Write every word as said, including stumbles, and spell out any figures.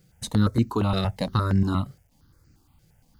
su una piccola capanna